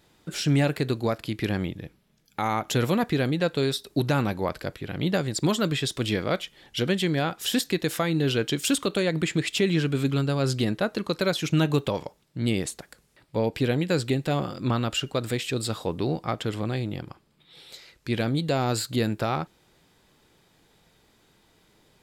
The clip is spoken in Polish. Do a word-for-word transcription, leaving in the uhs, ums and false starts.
przymiarkę do gładkiej piramidy. A czerwona piramida to jest udana gładka piramida, więc można by się spodziewać, że będzie miała wszystkie te fajne rzeczy, wszystko to jakbyśmy chcieli, żeby wyglądała zgięta, tylko teraz już na gotowo. Nie jest tak. Bo piramida zgięta ma na przykład wejście od zachodu, a czerwona jej nie ma. Piramida zgięta